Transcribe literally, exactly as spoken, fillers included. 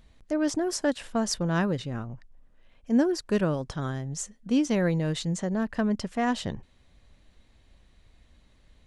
There was no such fuss when I was young. In those good old times, these airy notions had not come into fashion.